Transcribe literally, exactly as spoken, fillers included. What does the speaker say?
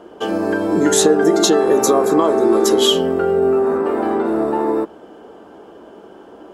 Yükseldikçe etrafını aydınlatır.